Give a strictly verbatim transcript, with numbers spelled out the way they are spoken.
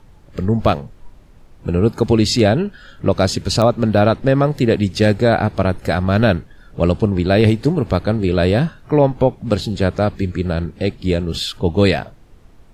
penumpang. Menurut kepolisian, lokasi pesawat mendarat memang tidak dijaga aparat keamanan, walaupun wilayah itu merupakan wilayah kelompok bersenjata pimpinan Egyanus Kogoya.